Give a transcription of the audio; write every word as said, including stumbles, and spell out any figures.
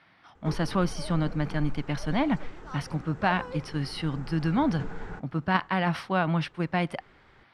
On s'assoit aussi sur notre maternité personnelle parce qu'on peut pas être sur deux demandes. On peut pas à la fois, moi je pouvais pas être